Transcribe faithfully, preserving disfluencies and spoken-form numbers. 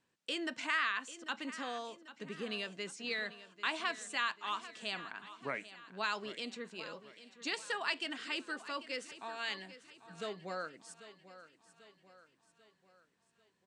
In the past, in the up past, until the, the beginning of this year, of this I have year, sat off have camera sat right. while we right. interview, while we interview, just so I can hyper focus on the words.